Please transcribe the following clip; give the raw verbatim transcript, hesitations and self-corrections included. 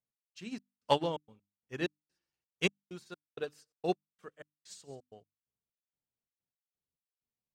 Jesus alone. It is inclusive, but it's open for every soul.